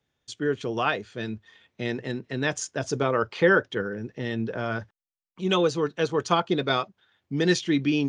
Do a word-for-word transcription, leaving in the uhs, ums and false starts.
spiritual life, and and and and that's that's about our character. And and uh, you know, as we're as we're talking about ministry being